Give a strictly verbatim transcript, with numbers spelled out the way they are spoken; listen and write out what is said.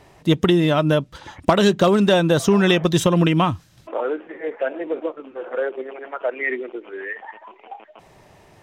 எப்படி அந்த படகு கவிழ்ந்த அந்த சூழ்நிலையை பற்றி சொல்ல முடியுமா? படகு தண்ணி கொஞ்சம் கொஞ்சமாக தண்ணி இருக்கின்றது.